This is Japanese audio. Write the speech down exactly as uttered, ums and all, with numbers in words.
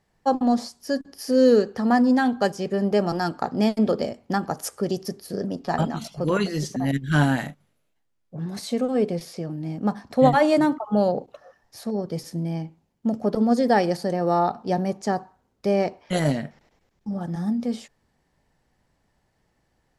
もしつつ、たまになんか自分でもなんか粘土でなんか作りつつみたいあ、なすごいことをですね。したり。はい。面白いですよね。まあ、とね、はいえなんかもう、そうですね。もう子供時代でそれはやめちゃって、ええ、うわ、なんでしょ